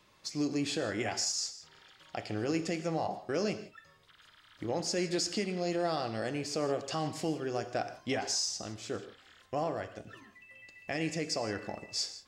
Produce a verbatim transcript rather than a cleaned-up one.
Absolutely sure, yes. I can really take them all. Really? You won't say just kidding later on, or any sort of tomfoolery like that. Yes, I'm sure. Well, alright then. And he takes all your coins.